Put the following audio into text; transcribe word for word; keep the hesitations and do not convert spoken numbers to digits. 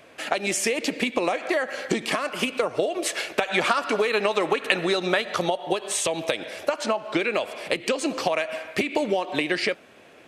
And you say to people out there who can't heat their homes that you have to wait another week and we might come up with something. That's not good enough. It doesn't cut it. People want leadership.